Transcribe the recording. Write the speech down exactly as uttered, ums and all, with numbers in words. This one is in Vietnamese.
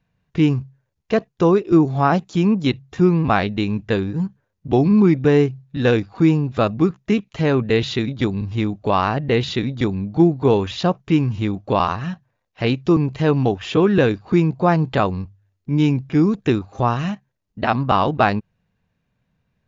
Phiên, cách tối ưu hóa chiến dịch thương mại điện tử. bốn mươi B. Lời khuyên và bước tiếp theo để sử dụng hiệu quả. Để sử dụng Google Shopping hiệu quả, hãy tuân theo một số lời khuyên quan trọng. Nghiên cứu từ khóa, đảm bảo bạn